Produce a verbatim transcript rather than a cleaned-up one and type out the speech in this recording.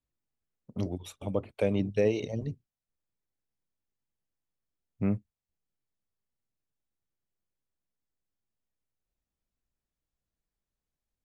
وصاحبك التاني اتضايق يعني؟ مم.